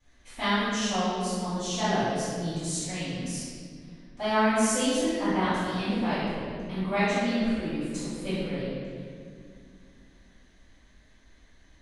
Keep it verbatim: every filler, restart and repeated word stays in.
found in shoals on the shallows near to streams. They are in season about the end of April and gradually improve till February.